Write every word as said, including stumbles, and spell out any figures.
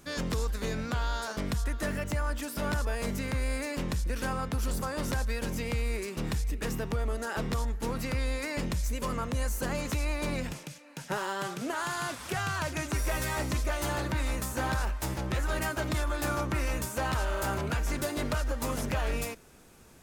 Тут вина. Ты-то хотела чувства обойти, держала душу свою заперти. Теперь с тобой мы на одном пути, с него нам не сойти. Она как дикая, дикая львица, без вариантов не влюбиться. Она к себе не подпускает.